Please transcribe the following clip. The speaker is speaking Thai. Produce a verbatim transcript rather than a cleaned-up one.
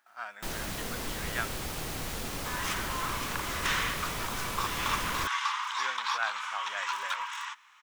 อ่านหนังสือพิมพ์มันมีหรือยังเรื่องกลายเป็นข่าวใหญ่ไปแล้ว